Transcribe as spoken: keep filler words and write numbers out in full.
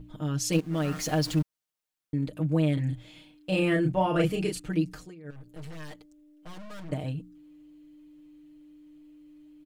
uh, Saint Mike's as to when. And Bob, I think it's pretty clear that on Monday,